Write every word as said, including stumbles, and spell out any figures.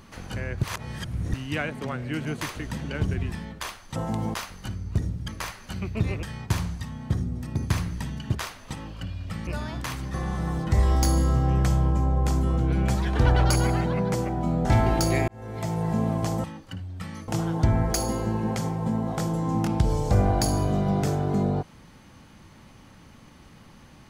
F. Yeah, that's the one. zero zero six six eleven thirty.